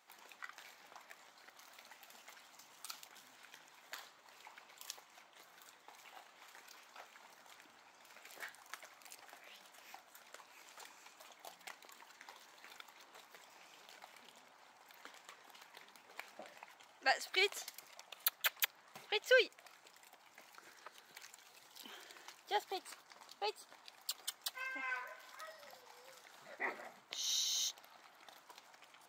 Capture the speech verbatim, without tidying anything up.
Bah, Spritz, Spritzouille. Tiens, Spritz, Spritz. Chut.